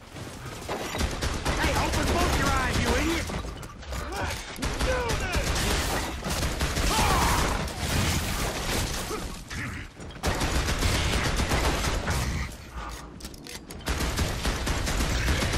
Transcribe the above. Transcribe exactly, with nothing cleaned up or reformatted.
Hey, open both your eyes, you idiot! Let's do this!